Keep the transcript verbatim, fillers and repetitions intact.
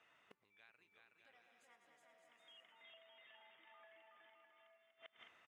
Garrido. Garrido.